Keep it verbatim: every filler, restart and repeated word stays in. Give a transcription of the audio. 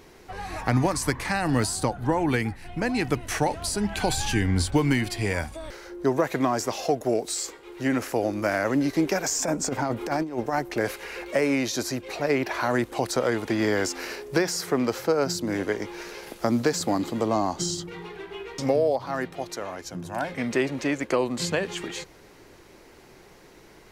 And once the cameras stopped rolling, many of the props and costumes were moved here. You'll recognise the Hogwarts uniform there, and you can get a sense of how Daniel Radcliffe aged as he played Harry Potter over the years. This from the first movie, and this one from the last. More Harry Potter items, right? Indeed, indeed, the Golden Snitch, which